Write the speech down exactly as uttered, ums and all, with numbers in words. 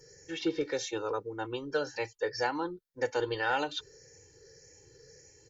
La justificació de l'abonament dels drets d'examen determinarà l'exclusió.